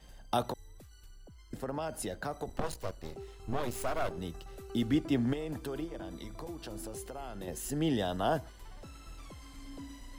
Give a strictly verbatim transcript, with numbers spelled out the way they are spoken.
Ako informacija kako postati moj saradnik i biti mentoriran i coachan sa strane Smiljana,